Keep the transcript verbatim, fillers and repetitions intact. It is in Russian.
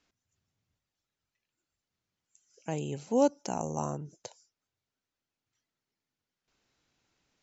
а его талант